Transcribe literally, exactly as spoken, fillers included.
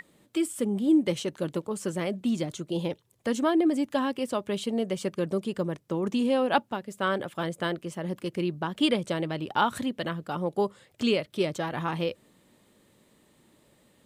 तीस संगीन दहशतगर्दों को सजाएं दी जा चुकी हैं। तर्जुमान ने मजीद कहा कि इस ऑपरेशन ने दहशतगर्दों की कमर तोड़ दी है और अब पाकिस्तान अफगानिस्तान की सरहद के करीब बाकी रह जाने वाली आखिरी पनाहगाहों को क्लियर किया जा रहा है।